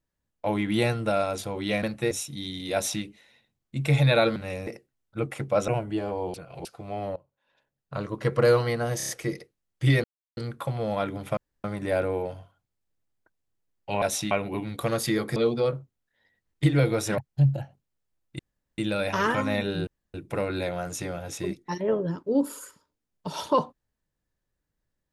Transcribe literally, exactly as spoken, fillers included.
o viviendas o bienes y así. Y que generalmente lo que pasa en Colombia o, o es como algo que predomina es que piden como algún familiar o, o así, algún conocido que es deudor y luego se va y lo dejan con Ah, el, el problema encima, así. la deuda. Uf.